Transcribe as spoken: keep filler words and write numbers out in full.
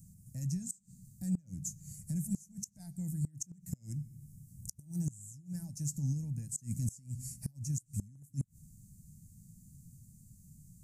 edges, and nodes. And if we switch back over here to the code, I'm going to zoom out just a little bit so you can see how just beautifully